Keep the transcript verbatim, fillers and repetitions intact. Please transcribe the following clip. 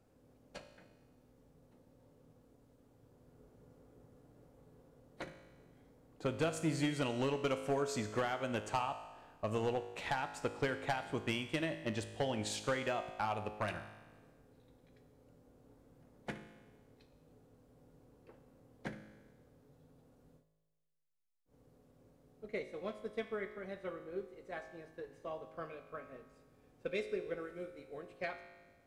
So Dusty's using a little bit of force. He's grabbing the top of the little caps, the clear caps with the ink in it, and just pulling straight up out of the printer. Okay, so once the temporary print heads are removed, it's asking us to install the permanent print heads. So basically we're going to remove the orange cap